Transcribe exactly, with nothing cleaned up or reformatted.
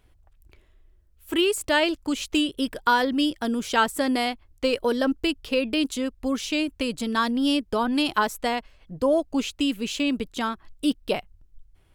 Freestyle कुश्ती इक आलमी अनुशासन ऐ ते ओलंपिक खेढें च पुरशें ते जनानियें दौनें आस्तै दो कुश्ती विशें बिच्चा इक ऐ।